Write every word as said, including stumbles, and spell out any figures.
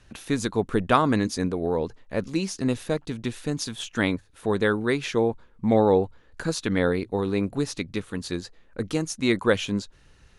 physical predominance in the world, at least an effective defensive strength for their racial, moral, customary, or linguistic differences against the aggressions